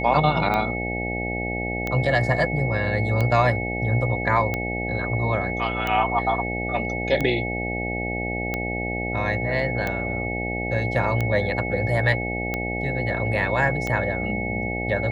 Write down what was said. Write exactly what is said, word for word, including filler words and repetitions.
Có ông, à, ông trả lời sai ít nhưng mà nhiều hơn tôi, nhiều hơn tôi một câu, nên là ông thua rồi. rồi, rồi, ông, ông, ông, ông tổng kết đi. Rồi thế giờ tôi cho ông về nhà tập luyện thêm ấy, chứ bây giờ ông gà quá biết sao giờ. Giờ tôi